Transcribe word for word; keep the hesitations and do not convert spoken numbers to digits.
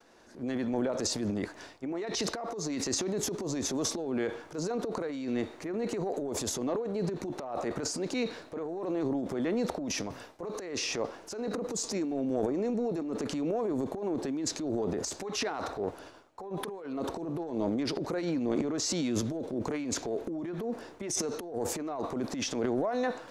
не відмовлятись від них. І моя чітка позиція, сьогодні цю позицію висловлює президент України, керівник його офісу, народні депутати, представники переговорної групи, Леонід Кучма, про те, що це неприпустима умова і не будемо на такій умові виконувати Мінські угоди. Спочатку контроль над кордоном між Україною і Росією з боку українського уряду, після того фінал політичного регулювання,